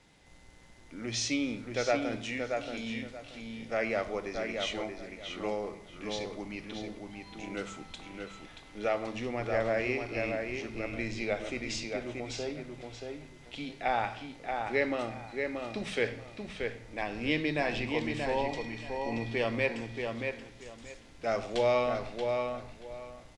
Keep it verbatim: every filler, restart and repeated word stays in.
le signe tant attendu qu'il va y avoir des élections lors de ces premiers tours du neuf août. Nous avons durement travaillé et je prends plaisir à féliciter le Conseil qui a vraiment, vraiment tout fait, tout fait, n'a rien ménagé comme effort pour nous permettre d'avoir